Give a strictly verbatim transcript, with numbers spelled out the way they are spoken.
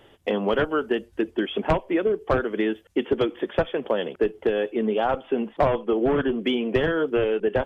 and whatever that, that there's some help. The other part of it is it's about succession planning, that uh, in the absence of the warden being there, the, the